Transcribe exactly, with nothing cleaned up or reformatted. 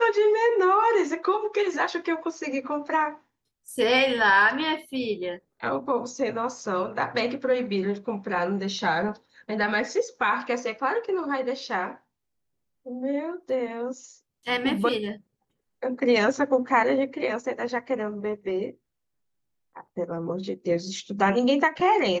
São de menores. E como que eles acham que eu consegui comprar? Sei lá, minha filha. É um povo sem noção. Ainda bem que proibiram de comprar, não deixaram. Ainda mais esses parques, assim, é claro que não vai deixar. Meu Deus. É, minha Bo- filha. Criança com cara de criança ainda já querendo beber. Ah, pelo amor de Deus, estudar ninguém tá querendo.